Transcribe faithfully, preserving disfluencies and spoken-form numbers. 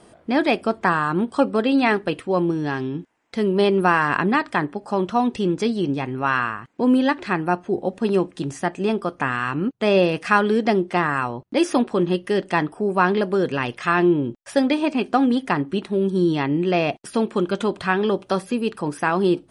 แนวใดก็ตามค่อยบ่ได้ย่างไปทั่วเมืองถึงแม้นว่าอำนาจการปกครองท้องถิ่นจะยืนยันว่าบ่มีหลักฐานว่าผู้อพยพกินสัตว์เลี้ยงก็ตามแต่ข่าวลือดังกล่าวได้ส่งผลให้เกิดการคู่วางระเบิดหลายครั้งซึ่งได้เฮ็ดให้ต้องมีการปิดโรงเรียนและส่งผลกระทบทางลบต่อชีวิตของชาวเฮ็ด